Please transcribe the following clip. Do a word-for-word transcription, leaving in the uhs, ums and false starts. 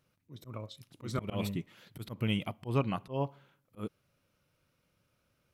Spojistné události. Spojistné události. Spojistné plnění. A pozor na to,